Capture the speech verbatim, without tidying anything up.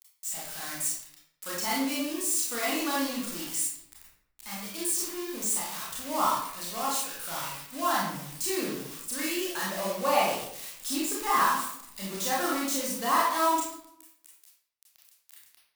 said Clarence. "For ten guineas, for any money you please." And instantly they set out to walk, as Rochfort cried, "One, two, three, and away! Keep the path, and whichever reaches that elm